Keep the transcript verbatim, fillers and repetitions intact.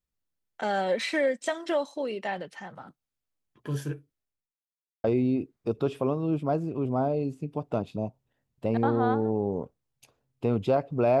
呃，是江浙沪一带的菜吗？不是。Aí eu tô te falando os mais, os mais importantes, né? Tem aham. o, tem o Jack Black.